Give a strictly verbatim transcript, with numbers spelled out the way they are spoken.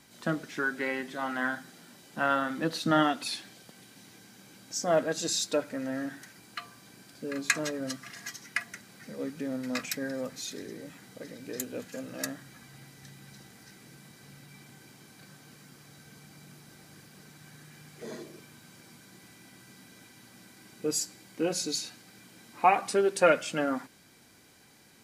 temperature gauge on there. Um, it's not, it's not, it's just stuck in there. So it's not even really doing much here. Let's see if I can get it up in there. This, this is hot to the touch now.